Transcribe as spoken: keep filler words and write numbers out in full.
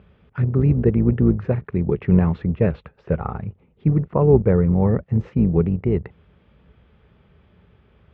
I believe that he would do exactly what you now suggest, said I. He would follow Barrymore and see what he did.